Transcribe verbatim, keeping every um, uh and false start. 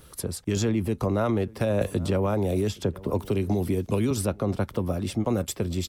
Jeżeli wykonamy te działania jeszcze, o których mówię, bo już zakontraktowaliśmy ponad czterdzieści